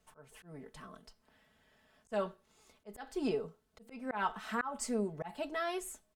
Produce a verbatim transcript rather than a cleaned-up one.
or through your talent. So it's up to you to figure out how to recognize